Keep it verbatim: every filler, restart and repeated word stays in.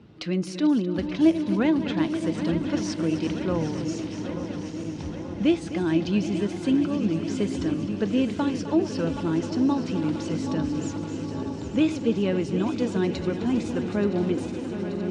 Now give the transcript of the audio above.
to installing the Clip Railtrack system for screeded floors. This guide uses a single loop system, but the advice also applies to multi-loop systems. This video is not designed to replace the ProWarm